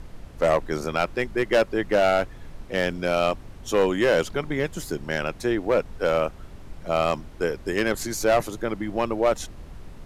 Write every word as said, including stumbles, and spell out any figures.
Falcons, and I think they got their guy. And uh, so, yeah, it's going to be interesting, man. I tell you what, uh, um, the, the N F C South is going to be one to watch